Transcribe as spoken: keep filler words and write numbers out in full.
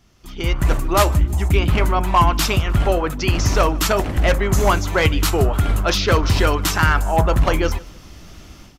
Hit the flow, you can hear them all chanting for a D so dope. Everyone's ready for a show, show time. All the players